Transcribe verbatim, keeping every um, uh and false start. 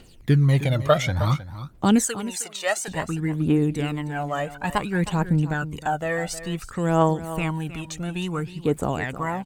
Didn't make an impression, huh? Honestly, when you suggested that we review Dan in Real Life, I thought you were talking about the other Steve Carell Family Beach movie where he gets all aggro.